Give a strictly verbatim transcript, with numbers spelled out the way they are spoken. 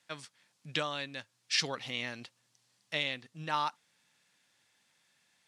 have done shorthand and not